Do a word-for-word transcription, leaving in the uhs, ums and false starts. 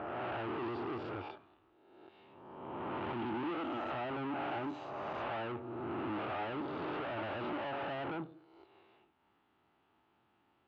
ist es. Kombiniere die Zahlen eins, zwei und drei zu einer Rechenaufgabe.